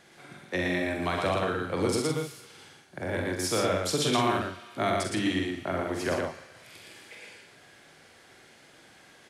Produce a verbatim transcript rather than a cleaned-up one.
and my daughter, Elizabeth. And it's uh, such an honor uh, to be uh, with y'all.